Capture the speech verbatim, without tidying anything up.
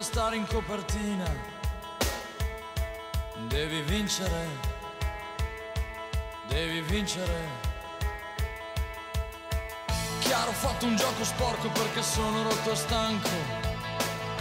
Stare in copertina, devi vincere, devi vincere. Chiaro, ho fatto un gioco sporco perché sono rotto e stanco.